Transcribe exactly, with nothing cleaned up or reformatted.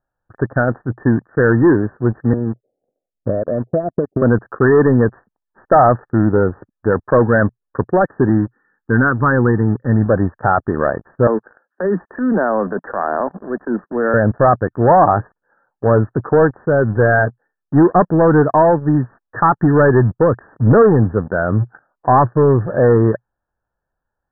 to constitute fair use, which means that Anthropic, when it's creating its stuff through the, their program Perplexity, they're not violating anybody's copyright. So phase two now of the trial, which is where Anthropic lost, was the court said that you uploaded all these copyrighted books, millions of them, off of a